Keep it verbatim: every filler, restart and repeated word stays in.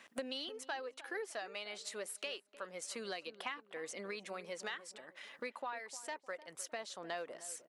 The means by which Crusoe managed to escape from his two-legged captors and rejoin his master requires separate and special notice.